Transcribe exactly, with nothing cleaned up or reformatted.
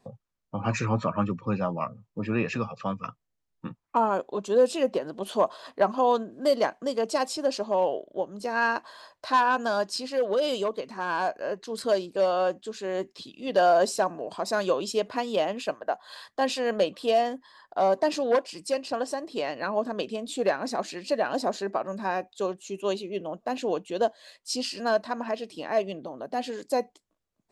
然后他至少早上就不会再玩了，我觉得也是个好方法。嗯。啊，我觉得这个点子不错。然后那两那个假期的时候，我们家他呢，其实我也有给他呃注册一个就是体育的项目，好像有一些攀岩什么的。但是每天呃，但是我只坚持了三天，然后他每天去两个小时，这两个小时保证他就去做一些运动。但是我觉得其实呢，他们还是挺爱运动的，但是在